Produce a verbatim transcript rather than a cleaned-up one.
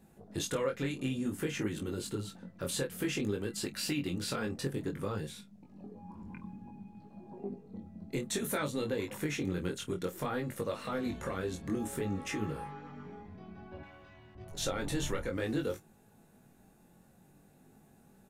Historically, E U fisheries ministers have set fishing limits exceeding scientific advice. In two thousand eight, fishing limits were defined for the highly prized bluefin tuna. Scientists recommended a